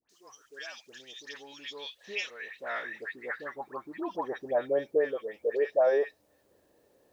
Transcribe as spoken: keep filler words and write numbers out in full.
El Ministerio Público cierre esta investigación con prontitud, porque finalmente lo que interesa es